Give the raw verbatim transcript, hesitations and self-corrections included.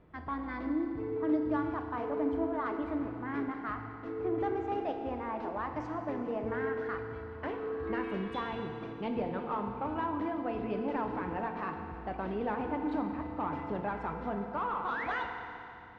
ตอนนั้นพอนึกย้อนกลับไปก็เป็นช่วงเวลาที่สนุกมากนะคะถึงจะไม่ใช่เด็กเรียนอะไรแต่ว่าก็ชอบไปโรงเรียนมากค่ะเอ๊ะน่าสนใจงั้นเดี๋ยวน้องออมต้องเล่าเรื่องวัยเรียนให้เราฟังแล้วล่ะค่ะแต่ตอนนี้เราให้ท่านผู้ชมพักก่อนส่วนเราสองคนก็